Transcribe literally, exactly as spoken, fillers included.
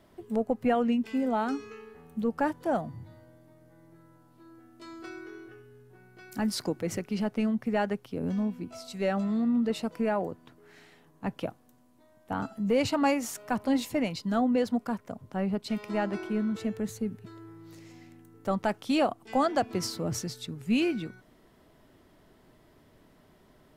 Vou copiar o link lá do cartão. Ah, desculpa, esse aqui já tem um criado aqui, ó, eu não vi. Se tiver um, não deixa criar outro. Aqui, ó. Tá? Deixa mais cartões diferentes, não o mesmo cartão, tá? Eu já tinha criado aqui, eu não tinha percebido. Então tá aqui, ó, quando a pessoa assistir o vídeo,